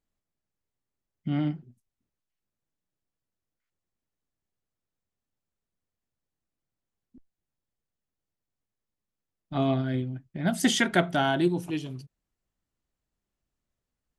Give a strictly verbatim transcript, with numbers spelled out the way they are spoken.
مم. اه ايوه، نفس الشركه بتاع ليج اوف ليجندز.